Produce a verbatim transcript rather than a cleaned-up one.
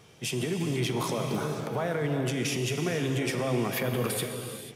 Ишиндери күнге жібіқлатына. Вай районынже ишин жирма елінже журалына Феодоров